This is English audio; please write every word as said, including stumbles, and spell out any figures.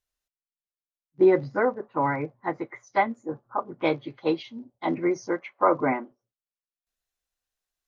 The observatory has extensive public education and research programs.